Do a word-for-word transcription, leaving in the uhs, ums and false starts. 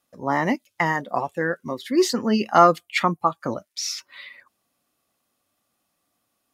Atlantic and author most recently of Trumpocalypse.